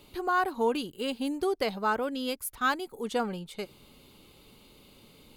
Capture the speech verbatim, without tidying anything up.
કાઠમાર હોળી એ હિન્દુ તહેવારોની એક સ્થાનિક ઉજવણી છે.